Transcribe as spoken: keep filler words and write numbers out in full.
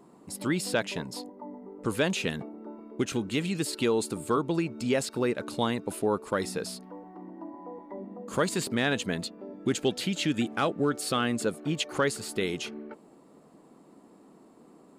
It's three sections. Prevention, which will give you the skills to verbally de-escalate a client before a crisis. Crisis management, which will teach you the outward signs of each crisis stage.